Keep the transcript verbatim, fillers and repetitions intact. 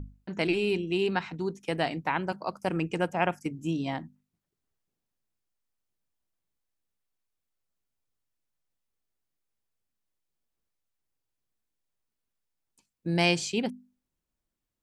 انت ليه ليه محدود كده؟ انت عندك اكتر من كده تعرف تديه يعني. ماشي بس.